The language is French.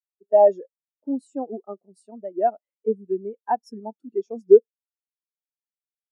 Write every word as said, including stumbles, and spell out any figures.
sabotage conscient ou inconscient d'ailleurs, et vous donner absolument toutes les chances de